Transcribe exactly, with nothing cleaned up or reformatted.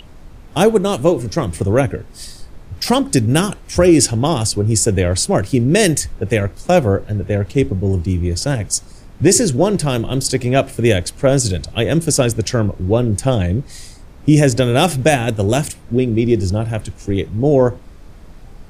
I would not vote for Trump, for the record. Trump did not praise Hamas when he said they are smart. He meant that they are clever and that they are capable of devious acts. This is one time I'm sticking up for the ex-president. I emphasize the term one time. He has done enough bad. The left-wing media does not have to create more.